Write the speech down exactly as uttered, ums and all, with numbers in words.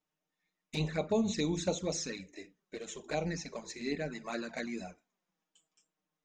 En Japón se usa su aceite, pero su carne se considera de mala calidad.